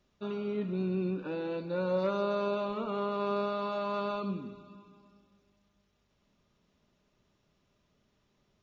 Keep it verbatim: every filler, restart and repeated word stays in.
الْأَنَامِ